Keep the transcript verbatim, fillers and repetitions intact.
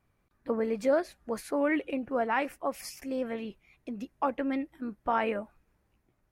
The villagers were sold into a life of slavery in the Ottoman Empire.